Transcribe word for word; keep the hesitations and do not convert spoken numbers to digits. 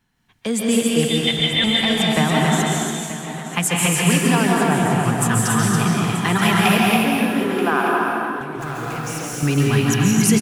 Is the evening as balanced? I suppose we've known each other for some time, and I have every love. Many ways, music.